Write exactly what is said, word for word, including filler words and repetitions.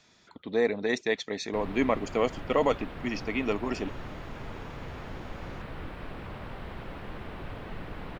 tudeerinud Eesti Ekspressi loodud ümmarguste vastuste robotit, püsis ta kindlal kursil.